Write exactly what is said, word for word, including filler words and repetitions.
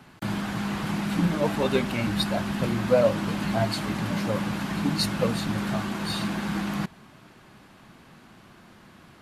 If you know of other games that play well with hands-free control, please post in the comments.